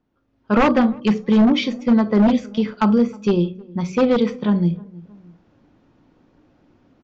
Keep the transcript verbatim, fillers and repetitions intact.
родом из преимущественно тамильских областей на севере страны.